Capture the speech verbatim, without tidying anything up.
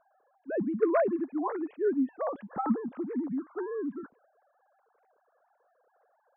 I'd be delighted if you wanted to share these thoughts and comments with any of your friends.